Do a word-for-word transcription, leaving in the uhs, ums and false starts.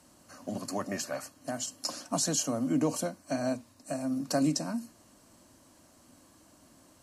onder het woord misdrijf. Juist. Astrid Storm, uw dochter, uh, um, Talita?